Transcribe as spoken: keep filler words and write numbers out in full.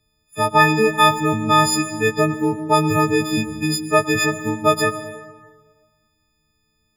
तपाईँले आफ्नो मासिक वेतनको पन्ध्रदेखि बीस प्रतिशत बचत